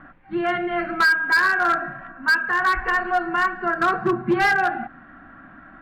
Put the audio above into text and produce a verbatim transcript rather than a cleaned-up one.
Quienes mandaron matar a Carlos Manso no supieron